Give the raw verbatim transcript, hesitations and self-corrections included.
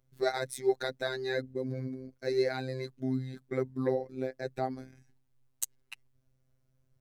ƒe atiwo katã nye gbemumu eye alilikpo ʋi kple blɔ le etame.